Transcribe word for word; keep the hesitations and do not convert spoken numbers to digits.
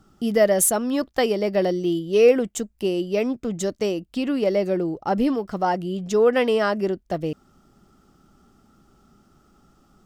ಇದರ ಸಂಯುಕ್ತ ಎಲೆಗಳಲ್ಲಿ ಏಳು ಚುಕ್ಕೆ ಎಂಟು ಜೊತೆ ಕಿರು ಎಲೆಗಳು ಅಭಿಮುಖವಾಗಿ ಜೋಡಣೆಯಾಗಿರುತ್ತವೆ.